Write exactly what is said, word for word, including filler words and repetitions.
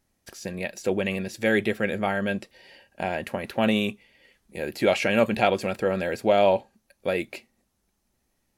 and yet still winning in this very different environment uh, in twenty twenty. You know, the two Australian Open titles you want to throw in there as well. Like,